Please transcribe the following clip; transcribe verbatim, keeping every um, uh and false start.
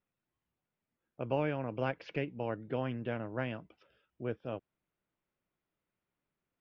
A boy on a black skateboard going down a ramp with a